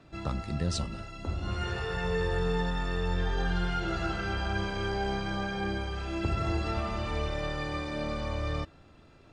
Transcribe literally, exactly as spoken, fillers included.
Dank in der Sonne.